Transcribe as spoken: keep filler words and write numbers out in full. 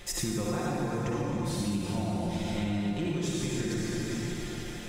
To the Latin word domos meaning home, and English speakers